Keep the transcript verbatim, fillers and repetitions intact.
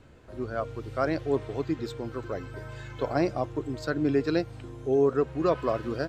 जो है आपको दिखा रहे हैं और बहुत ही डिस्काउंटेड प्राइस पे। तो आएँ आपको इनसाइड में ले चलें और पूरा प्लॉट जो है